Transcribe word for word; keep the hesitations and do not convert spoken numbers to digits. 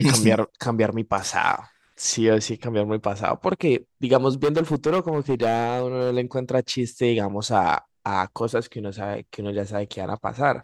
cambiar, cambiar mi pasado. Sí o sí, cambiar mi pasado. Porque, digamos, viendo el futuro, como que ya uno no le encuentra chiste, digamos, a, a cosas que uno sabe, que uno ya sabe que van a pasar.